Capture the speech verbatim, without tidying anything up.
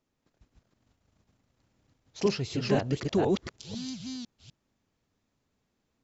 Слушай сюда, да кто?